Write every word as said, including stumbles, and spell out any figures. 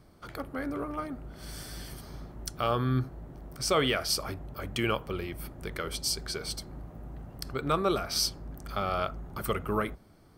God, am I in the wrong line? Um, so yes, I, I do not believe that ghosts exist. But nonetheless, uh, I've got a great